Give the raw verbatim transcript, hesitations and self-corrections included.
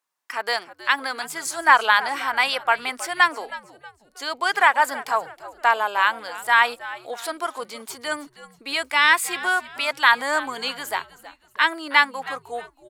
खादों आंनो मोनसे जुनार लानो हानाय एपार्टमेन्टसो नांगौ। जोबोद रागा जोंथाव दालाला आंनो जाय अपसनफोरखौ दिन्थिदों बियो गासैबो पेट लानो मोनै गोजा। आंनि नांगौफोरखौ